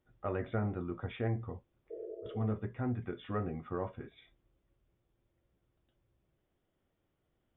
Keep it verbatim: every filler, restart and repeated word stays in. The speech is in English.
Alexander Lukashenko was one of the candidates running for office.